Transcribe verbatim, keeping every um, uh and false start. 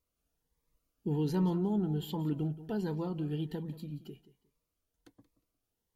Vos amendements ne me semblent donc pas avoir de véritable utilité.